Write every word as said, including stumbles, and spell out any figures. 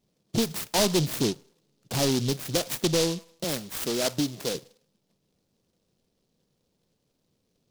pig's organ soup, curry mixed vegetable, and soya bean cake.